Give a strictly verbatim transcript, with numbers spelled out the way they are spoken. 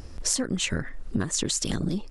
Certain sure, Master Stanley.